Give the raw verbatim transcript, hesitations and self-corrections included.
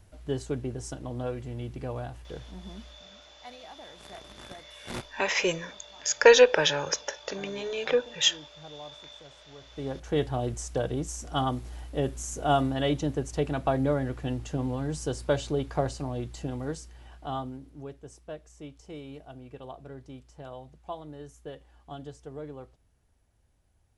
this would be the sentinel node you need to go after. Афина, скажи, пожалуйста, ты меня не любишь? The triotide studies. Um, it's um, an agent that's taken up by neuroendocrine tumors, especially carcinoid tumors. Um, with the SPECT C T, um, you get a lot better detail. The problem is that on just a regular